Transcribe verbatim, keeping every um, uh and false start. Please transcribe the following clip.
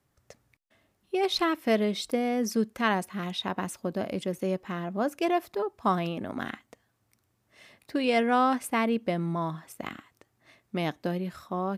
یه شب فرشته زودتر از هر شب از خدا اجازه پرواز گرفت و پایین اومد. توی راه سری به ماه زد. مقداری خاک